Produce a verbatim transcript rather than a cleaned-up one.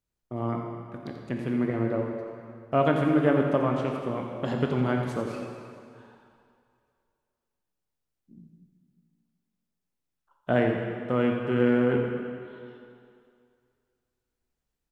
اه، كان فيلم جامد أوي. اه، كان فيلم جامد طبعا، شفته، بحب توم هانكس أصلا. أيوه. طيب. آه،